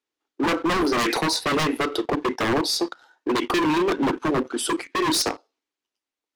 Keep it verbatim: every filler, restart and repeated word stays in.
Maintenant vous avez transféré votre compétence, les communes ne pourront plus s'occuper de ça.